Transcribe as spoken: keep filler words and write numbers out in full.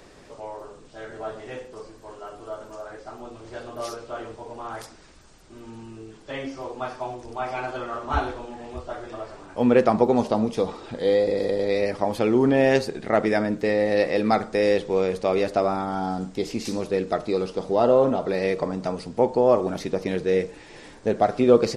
por ser rivales directos y por la altura de temporada que estamos, no sé si has notado el vestuario un poco más mmm, tenso, más con, con más ganas de lo normal, como, como estás viendo la semana. Hombre, tampoco hemos estado mucho. Eh, jugamos el lunes, rápidamente el martes pues todavía estaban tiesísimos del partido los que jugaron, hablé, comentamos un poco, algunas situaciones de, del partido que se